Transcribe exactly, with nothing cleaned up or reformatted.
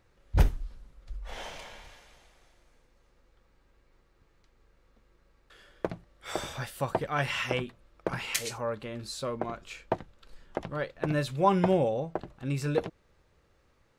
I fuck it. I hate, I hate horror games so much. Right, and there's one more, and he's a little...